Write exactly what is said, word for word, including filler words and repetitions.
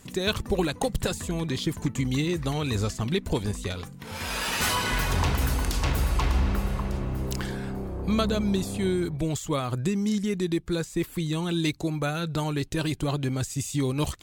pour la cooptation des chefs coutumiers dans les assemblées provinciales. Madame, Messieurs, bonsoir. Des milliers de déplacés fuyant les combats dans le territoire de Massissi au Nord